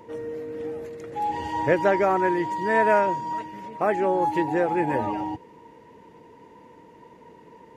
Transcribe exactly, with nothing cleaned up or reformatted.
հետագանելիքները հաջողորդի ձեռին է։